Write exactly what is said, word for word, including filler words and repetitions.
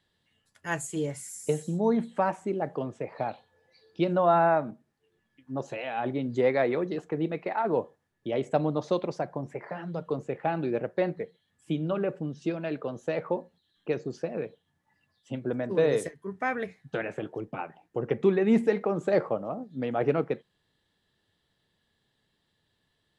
Así es. Es muy fácil aconsejar. ¿Quién no ha, no sé, alguien llega y, oye, es que dime qué hago? Y ahí estamos nosotros aconsejando, aconsejando, y de repente, si no le funciona el consejo, ¿qué sucede? Simplemente... Tú eres el culpable. Tú eres el culpable, porque tú le diste el consejo, ¿no? Me imagino que